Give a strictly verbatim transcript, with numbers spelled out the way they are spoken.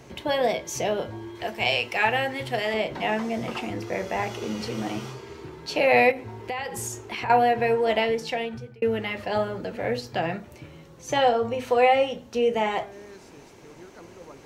the toilet. So, okay, got on the toilet. Now I'm gonna transfer back into my chair. That's, however, what I was trying to do when I fell out the first time. So, before I do that,